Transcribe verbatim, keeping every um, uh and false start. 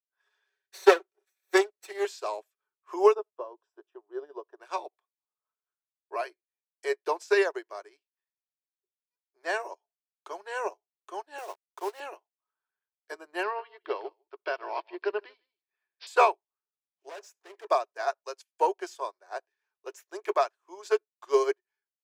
So think to yourself, who are the folks that you're really looking to help, right? And don't say everybody. Narrow. Go narrow. Go narrow. Go narrow. And the narrower you go, the better off you're going to be. So let's think about that. Let's focus on that. Let's think about who's a good